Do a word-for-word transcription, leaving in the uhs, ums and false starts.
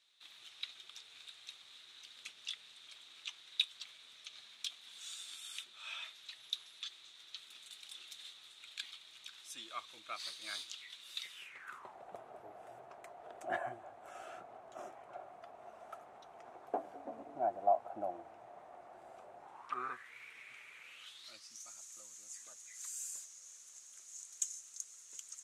xì ở cùng tập cả ngày ngàyจะเลาะขนมไอ้ที่ปลาหัดโลด้วยบัด